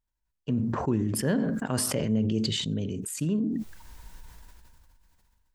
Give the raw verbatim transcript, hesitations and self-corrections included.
Impulse aus der energetischen Medizin